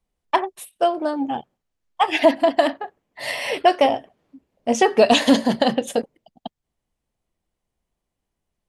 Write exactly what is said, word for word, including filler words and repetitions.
あ、そうなんだ。なんか、ショック。そう